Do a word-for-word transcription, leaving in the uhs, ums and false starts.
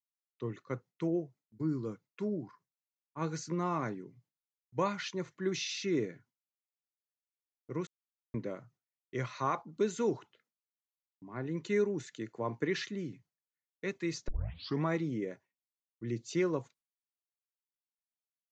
Только то было тур. Ах, знаю, башня в Плюще. Русинда, ihr habt besucht. Маленькие русские к вам пришли. Это и Мария влетела в